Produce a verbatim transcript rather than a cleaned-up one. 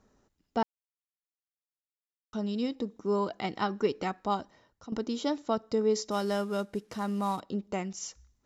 but continue to grow and upgrade their port competition for tourist dollars will become more intense